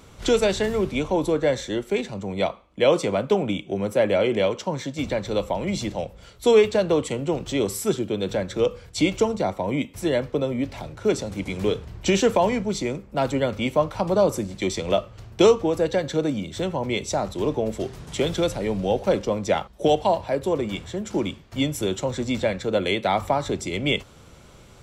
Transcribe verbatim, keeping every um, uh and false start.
这在深入敌后作战时非常重要。了解完动力，我们再聊一聊创世纪战车的防御系统。作为战斗权重只有四十吨的战车，其装甲防御自然不能与坦克相提并论。只是防御不行，那就让敌方看不到自己就行了。德国在战车的隐身方面下足了功夫，全车采用模块装甲，火炮还做了隐身处理，因此创世纪战车的雷达发射截面。